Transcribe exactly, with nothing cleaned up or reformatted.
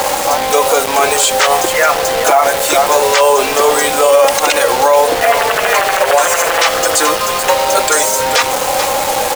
Yo, cause money strong. Yeah. Gotta keep a low, no reload, a hundred roll. One, a two, a three.